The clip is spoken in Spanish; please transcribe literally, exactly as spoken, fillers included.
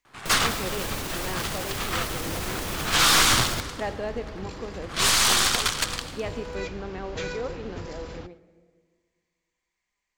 diferente, nada parecido a hacer lo mismo. Trato de hacer como cosas distintas y así pues no me aburro yo y no se aburre mi